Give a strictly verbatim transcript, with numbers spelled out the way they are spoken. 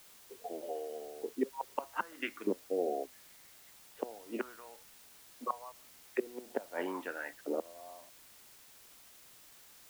こう、ヨーロッパ大陸の方を、そう、いろいろ回ってみたがいいんじゃないかな。